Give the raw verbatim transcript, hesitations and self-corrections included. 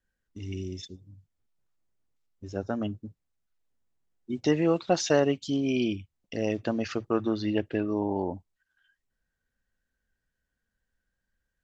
Isso, exatamente. E teve outra série que eh, também foi produzida pelo